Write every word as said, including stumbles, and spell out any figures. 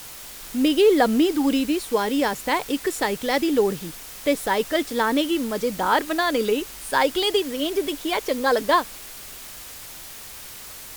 मिगी लम्मी दूरी दी सोआरी आस्तै इक साइकलै दी लोड़ ही ते साइकल चलाने गी मजेदार बनाने लेई साइकलें दी रेंज दिक्खियै चंगा लग्गा।